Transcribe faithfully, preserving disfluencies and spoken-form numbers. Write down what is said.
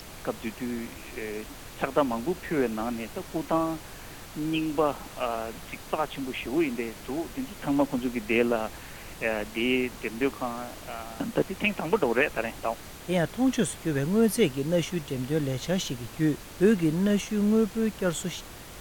갑주주 작다 망부 표에 나네서 고당 닝바 직사 친구 쇼인데 또 진짜 상마 건조기 데라 데 뎀도카 안타티 탱 상부 도래 다래 또 야 통주스 교회 응어제기 너슈 뎀도 레샤시기 교 여기 너슈 응어부 결수